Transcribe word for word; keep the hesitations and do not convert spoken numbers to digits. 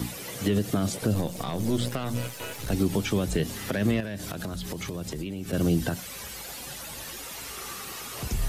devätnásteho augusta. Ak ju počúvate v premiére, ak nás počúvate v iný termín, tak